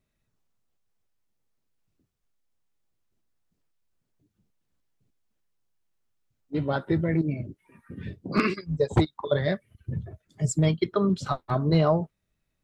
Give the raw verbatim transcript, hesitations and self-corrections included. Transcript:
ये बातें बड़ी हैं। जैसे एक और है इसमें कि तुम सामने आओ